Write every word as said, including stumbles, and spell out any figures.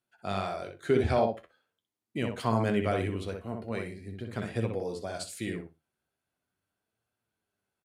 uh, could help, you know, calm anybody who was like, oh boy, he kind of hittable his last few.